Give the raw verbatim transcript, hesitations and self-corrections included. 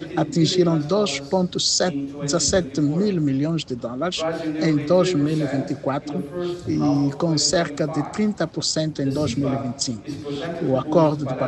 atingiram dois vírgula dezessete mil milhões de dólares em dois mil e vinte e quatro e com cerca de trinta por cento em dois mil e vinte e cinco. O acordo de